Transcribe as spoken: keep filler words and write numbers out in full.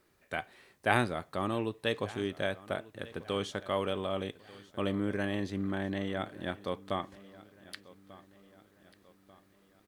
Tähän saakka on ollut tekosyitä, että, että toissa kaudella oli, oli Myrrän ensimmäinen ja, ja tota,